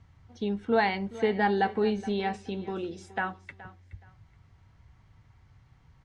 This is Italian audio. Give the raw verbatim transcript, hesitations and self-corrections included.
influenze dalla poesia simbolista.